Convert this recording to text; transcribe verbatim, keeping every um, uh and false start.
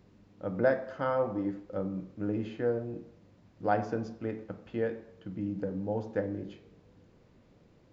a black car with a Malaysian licence plate appeared to be the most damaged